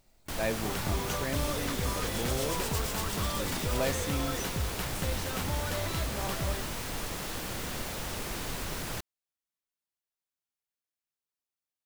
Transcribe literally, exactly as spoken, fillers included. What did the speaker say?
They will come trembling to the Lord with blessings.